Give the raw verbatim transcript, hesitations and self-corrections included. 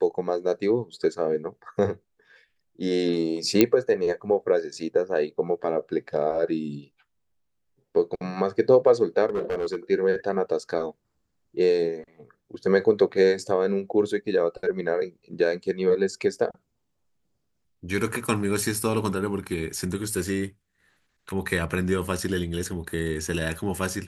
poco más nativo, usted sabe, ¿no? Y sí, pues tenía como frasecitas ahí como para aplicar y pues como más que todo para soltarme, para no sentirme tan atascado. Eh, Usted me contó que estaba en un curso y que ya va a terminar, ¿en- ¿ya en qué nivel es que está? Yo creo que conmigo sí es todo lo contrario porque siento que usted sí como que ha aprendido fácil el inglés, como que se le da como fácil.